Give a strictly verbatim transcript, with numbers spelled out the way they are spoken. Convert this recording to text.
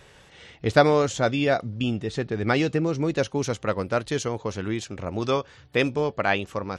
Estamos a día veintisiete de maio, temos moitas cousas para contarche, son José Luis Ramudo, tempo para información.